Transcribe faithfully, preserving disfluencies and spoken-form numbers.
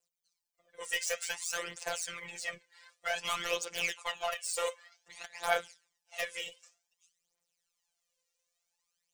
With the exception of Saudi Castle Museum, whereas non-relative in the Cornwallites, so we have heavy